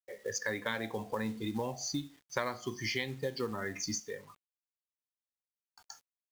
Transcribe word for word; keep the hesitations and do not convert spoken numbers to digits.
per scaricare i componenti rimossi sarà sufficiente aggiornare il sistema.